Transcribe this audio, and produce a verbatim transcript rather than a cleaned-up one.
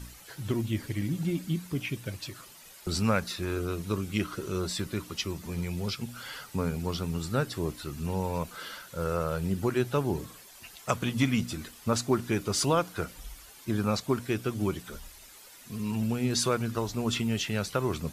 других религий и почитать их? Знать других святых почему мы не можем. Мы можем знать, вот, но э, не более того. Определитель, насколько это сладко или насколько это горько, мы с вами должны очень-очень осторожно